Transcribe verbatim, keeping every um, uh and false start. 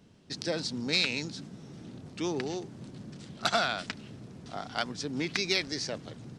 Distance means to, I would say, mitigate the suffering.